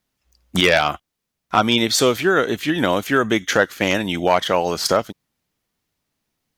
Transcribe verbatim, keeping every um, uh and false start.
Yeah. I mean, if so if you're if you're, you know, if you're a big Trek fan and you watch all this stuff